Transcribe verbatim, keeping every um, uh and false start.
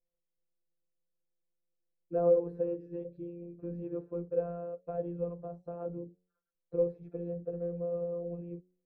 Não, eu gostaria de dizer que, inclusive, eu fui para Paris o ano passado, trouxe de presente para minha irmã um livro